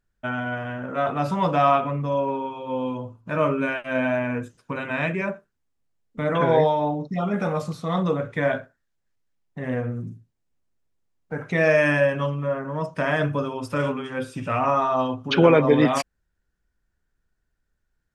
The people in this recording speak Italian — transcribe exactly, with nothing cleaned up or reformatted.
Eh, la, la sono da quando ero alle scuole medie, Ok. però ultimamente non la sto suonando perché, ehm, perché non, non ho tempo, devo stare con l'università oppure Ci devo vuole lavorare. bellezza.